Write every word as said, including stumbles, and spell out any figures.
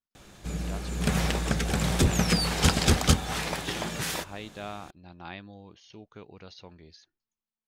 Haida, Nanaimo, Soke oder Songhees.